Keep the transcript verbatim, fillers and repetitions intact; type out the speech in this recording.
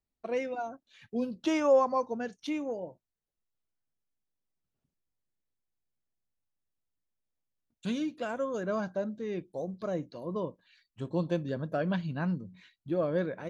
Arriba, un chivo, vamos a comer chivo. Sí, claro, era bastante compra y todo. Yo contento, ya me estaba imaginando. Yo, a ver, hay